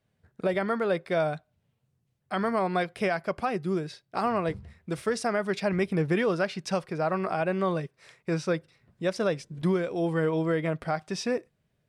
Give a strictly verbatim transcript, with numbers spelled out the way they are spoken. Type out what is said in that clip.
Like, I remember, like, uh, I remember I'm like, okay, I could probably do this. I don't know, like, the first time I ever tried making a video was actually tough because I don't know, I didn't know, like, it's like, you have to, like, do it over and over again, practice it.